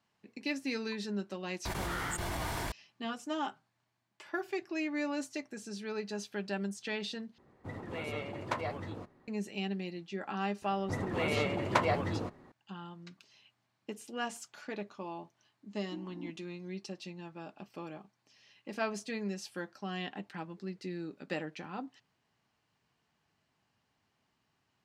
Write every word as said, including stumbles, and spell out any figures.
it gives the illusion that the lights are going on. Now it's not perfectly realistic. This is really just for a demonstration. Everything is animated. Your eye follows the motion. Um, it's less critical than when you're doing retouching of a, a photo. If I was doing this for a client, I'd probably do a better job.